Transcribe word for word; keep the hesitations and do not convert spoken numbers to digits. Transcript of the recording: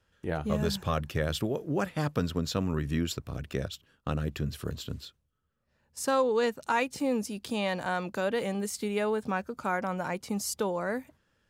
yeah. Yeah. of this podcast. What, what happens when someone reviews the podcast on iTunes, for instance? So with iTunes, you can um, go to In the Studio with Michael Card on the iTunes store,